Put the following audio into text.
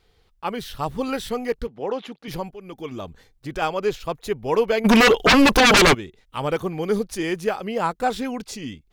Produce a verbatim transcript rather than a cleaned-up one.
আমি সাফল্যের সঙ্গে একটা বড় চুক্তি সম্পন্ন করলাম, যেটা আমাদের সবচেয়ে বড় ব্যাঙ্কগুলোর অন্যতম বানাবে। আমার এখন মনে হচ্ছে যে আমি আকাশে উড়ছি।